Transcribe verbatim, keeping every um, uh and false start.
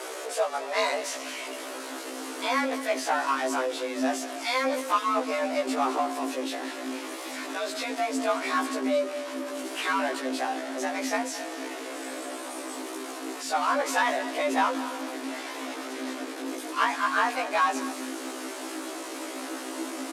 to lament, and fix our eyes on Jesus, and follow him into a hopeful future. Those two things don't have to be counter to each other. Does that make sense? So I'm excited, can you tell? I, I, I think God's